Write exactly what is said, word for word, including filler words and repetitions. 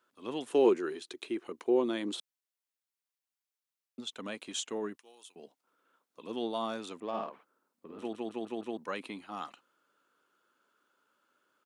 the little forgeries to keep her poor name, to make his story plausible, the little lies of love, the little, little, little, little breaking heart.